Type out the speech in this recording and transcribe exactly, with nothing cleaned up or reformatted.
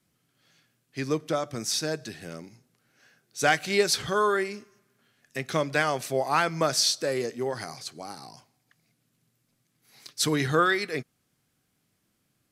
He looked up and said to him, Zacchaeus, hurry and come down, for I must stay at your house. Wow. So he hurried and